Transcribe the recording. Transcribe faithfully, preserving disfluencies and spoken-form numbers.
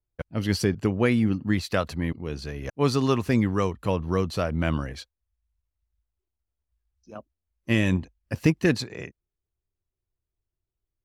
I was going to say, the way you reached out to me was a, was a little thing you wrote called Roadside Memories. Yep. And I think that's, it,